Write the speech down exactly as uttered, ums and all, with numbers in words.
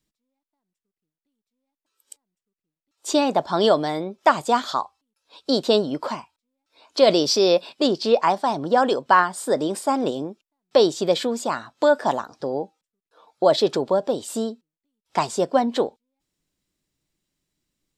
亲爱的朋友们，大家好，一天愉快。这里是荔枝 F M 一六八四零三零贝西的书下播客朗读，我是主播贝西，感谢关注。